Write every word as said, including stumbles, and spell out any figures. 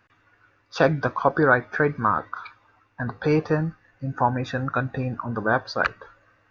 Check the copyright, trademark, and patent information contained on the website.